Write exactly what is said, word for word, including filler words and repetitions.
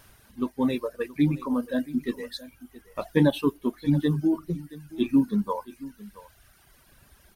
lo poneva tra i primi comandanti tedeschi, appena sotto Hindenburg e Ludendorff.